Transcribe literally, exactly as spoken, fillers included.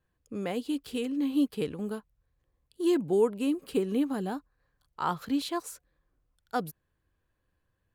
میں یہ کھیل نہیں کھیلوں گا۔ یہ بورڈ گیم کھیلنے والا آخری شخص اب